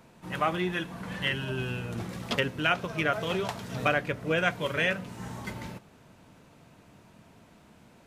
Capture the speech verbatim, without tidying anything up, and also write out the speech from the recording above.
Va a abrir el, el, el plato giratorio para que pueda correr.